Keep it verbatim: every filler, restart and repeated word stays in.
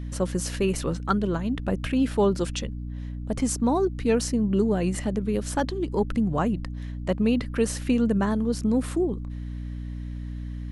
of his face was underlined by three folds of chin, but his small, piercing blue eyes had a way of suddenly opening wide that made Chris feel the man was no fool.